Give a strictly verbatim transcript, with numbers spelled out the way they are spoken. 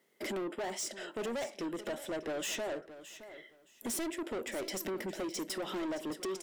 Old West, or directly with Buffalo Bill's show. The central portrait has been completed to a high level of detail.